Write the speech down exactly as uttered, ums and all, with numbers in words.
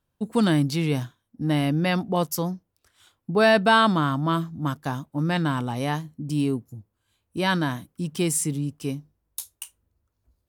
ukwu Naịjirịa na-eme mkpọtụ bụ ebe a ma ama maka omenala ya dị egwu yana ike siri ike.